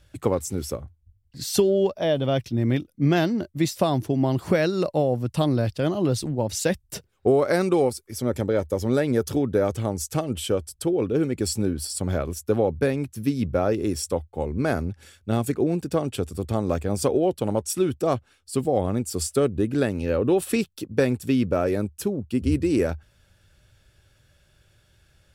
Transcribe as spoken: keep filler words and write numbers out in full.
av att snusa. Så är det verkligen, Emil. Men visst fan får man skäll av tandläkaren alldeles oavsett. Och ändå, som jag kan berätta, som länge trodde att hans tandkött tålde hur mycket snus som helst. Det var Bengt Wiberg i Stockholm. Men när han fick ont i tandköttet och tandläkaren sa åt honom att sluta, så var han inte så stöddig längre. Och då fick Bengt Wiberg en tokig idé.